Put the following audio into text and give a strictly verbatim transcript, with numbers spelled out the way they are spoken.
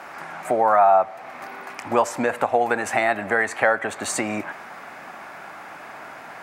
for uh, Will Smith to hold in his hand and various characters to see